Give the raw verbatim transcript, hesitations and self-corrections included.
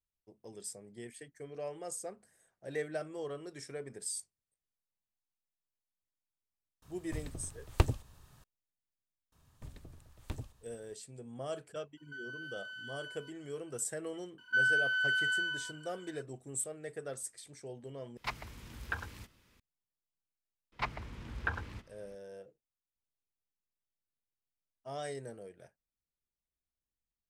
alırsan. Gevşek kömür almazsan alevlenme oranını düşürebilirsin. Bu birincisi. Ee, şimdi marka bilmiyorum da marka bilmiyorum da sen onun mesela paketin dışından bile dokunsan ne kadar sıkışmış olduğunu anlıyorsun. Ee, aynen öyle.